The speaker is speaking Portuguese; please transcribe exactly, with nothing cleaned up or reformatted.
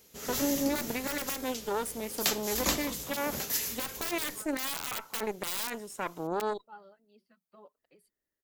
Então, a gente me obriga a levar meus doces, minhas sobremesas, porque eles já, já conhecem, né, a qualidade, o sabor. Falando nisso, eu tô, esse